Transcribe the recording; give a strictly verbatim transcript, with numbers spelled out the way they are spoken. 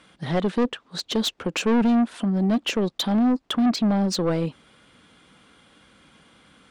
The head of it was just protruding from the natural tunnel twenty miles away.